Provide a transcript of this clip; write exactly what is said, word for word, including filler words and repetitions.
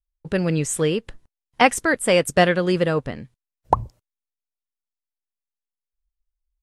Open when you sleep? Experts say it's better to leave it open.